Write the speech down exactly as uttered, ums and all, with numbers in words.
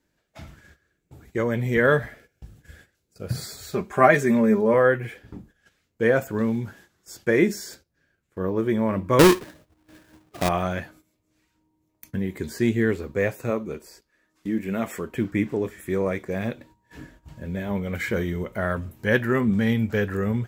We go in here. It's a surprisingly large bathroom space for living on a boat. Uh, and you can see here's a bathtub that's huge enough for two people if you feel like that. And now I'm going to show you our bedroom, main bedroom.